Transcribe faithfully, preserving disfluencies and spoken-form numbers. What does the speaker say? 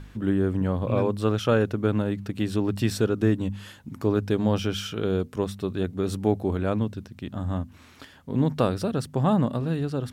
блює в нього, а от залишає тебе на такій золотій середині, коли ти можеш просто якби збоку глянути, такий, ага, ну так, зараз погано, але я зараз